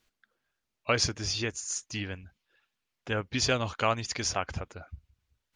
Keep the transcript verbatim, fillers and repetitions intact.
äußerte sich jetzt Steven, der bisher noch gar nichts gesagt hatte.